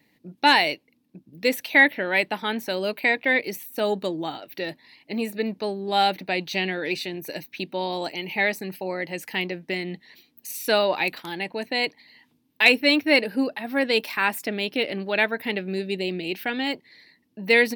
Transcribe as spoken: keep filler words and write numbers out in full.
But this character, right, the Han Solo character, is so beloved, and he's been beloved by generations of people, and Harrison Ford has kind of been so iconic with it. I think that whoever they cast to make it and whatever kind of movie they made from it, there's